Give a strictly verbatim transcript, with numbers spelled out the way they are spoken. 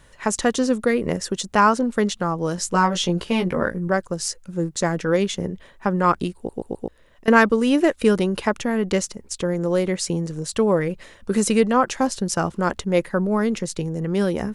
has touches of greatness which a thousand French novelists, lavishing candor and reckless of exaggeration, have not equaled. And I believe that Fielding kept her at a distance during the later scenes of the story, because he could not trust himself not to make her more interesting than Amelia.